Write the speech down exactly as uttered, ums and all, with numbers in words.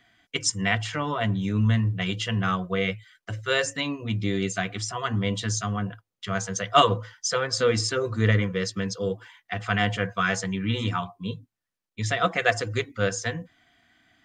it's natural and human nature now where the first thing we do is like, if someone mentions someone to us and say, oh, so-and-so is so good at investments or at financial advice and you really helped me, you say, okay, that's a good person.